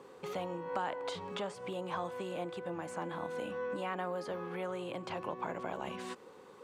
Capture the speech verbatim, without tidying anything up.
thing but just being healthy and keeping my son healthy. Yana was a really integral part of our life.